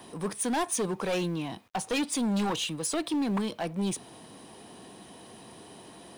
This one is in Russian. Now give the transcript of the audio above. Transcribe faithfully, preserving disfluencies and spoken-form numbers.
Вакцинация в Украине остается не очень высокими. Мы одни из